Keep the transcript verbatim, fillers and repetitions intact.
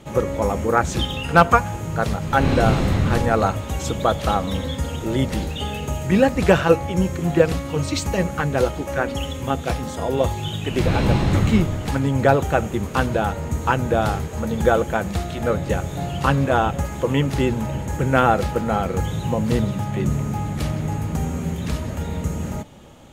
berkolaborasi. Kenapa? Karena Anda hanyalah sebatang lidi. Bila tiga hal ini kemudian konsisten Anda lakukan, maka insya Allah ketika Anda pergi meninggalkan tim Anda, Anda meninggalkan kinerja. Anda pemimpin benar-benar memimpin.